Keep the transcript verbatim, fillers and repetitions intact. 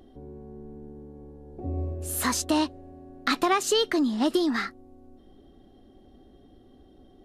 そして新しい国エディンは